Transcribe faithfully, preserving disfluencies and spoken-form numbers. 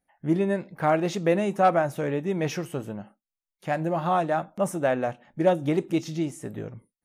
Willy'nin kardeşi Ben'e hitaben söylediği meşhur sözünü. Kendimi hala, nasıl derler, biraz gelip geçici hissediyorum.